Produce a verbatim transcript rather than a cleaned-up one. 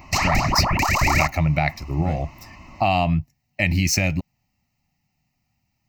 Grant. He's not coming back to the role. Um, and he said,